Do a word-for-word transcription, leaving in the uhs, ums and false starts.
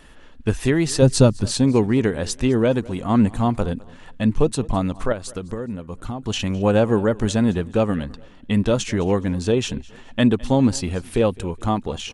The theory sets up the single reader as theoretically omnicompetent and puts upon the press the burden of accomplishing whatever representative government, industrial organization, and diplomacy have failed to accomplish.